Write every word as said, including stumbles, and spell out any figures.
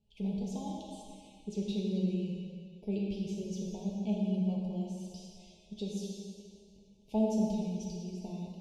instrumental songs. These are two really great pieces without any vocalist. It just fun sometimes to use that.